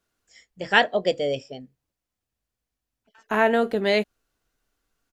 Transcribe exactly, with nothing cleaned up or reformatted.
¿Dejar o que te dejen? Ah, no, que me deje.